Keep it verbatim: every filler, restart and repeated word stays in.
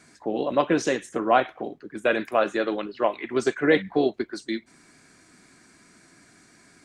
call. I'm not going to say it's the right call because that implies the other one is wrong. It was a correct call because we